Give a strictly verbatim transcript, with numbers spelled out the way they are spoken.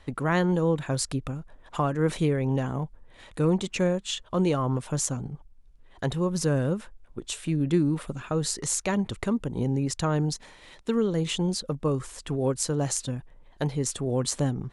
the grand old housekeeper, harder of hearing now, going to church on the arm of her son, and to observe, which few do, for the house is scant of company in these times, the relations of both towards Sir Leicester and his towards them.